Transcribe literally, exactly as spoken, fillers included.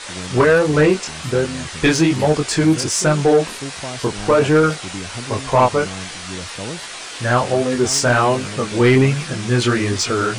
Where late the busy multitudes assembled for pleasure or profit, now only the sound of wailing and misery is heard.